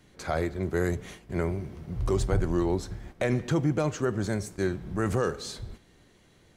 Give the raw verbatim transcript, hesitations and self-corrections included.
Tight and very, you know, goes by the rules. And Toby Belch represents the reverse.